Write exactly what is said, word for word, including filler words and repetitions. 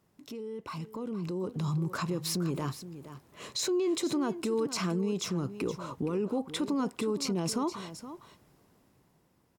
길 발걸음도 너무 가볍습니다. 숭인초등학교, 장위중학교, 월곡초등학교 지나서